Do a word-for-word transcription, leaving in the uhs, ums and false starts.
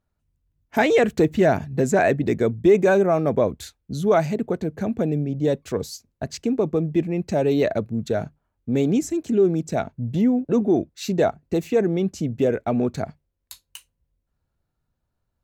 Hanyar tafiya da za a bi daga Berger Roundabout zuwa hedkwatar kamfanin Media Trust a cikin babban birnin tarayya Abuja, mai nisan kilomita biyu da ɗigo shida tafiyar minti biyar a mota.